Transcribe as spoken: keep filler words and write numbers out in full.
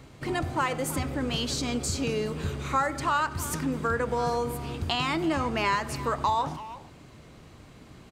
You can apply this information to hardtops, convertibles, and nomads for all